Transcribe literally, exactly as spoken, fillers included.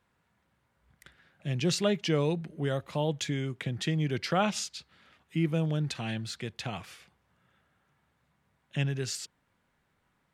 And just like Job, we are called to continue to trust even when times get tough. And it is